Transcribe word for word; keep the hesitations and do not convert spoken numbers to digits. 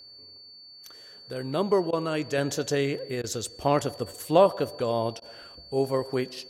Their number one identity is as part of the flock of God over which